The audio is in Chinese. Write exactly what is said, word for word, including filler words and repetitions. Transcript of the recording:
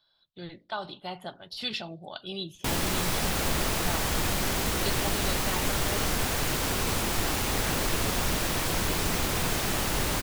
就是到底该怎么去生活，因为以前因为你什么都不知道，所以他就会在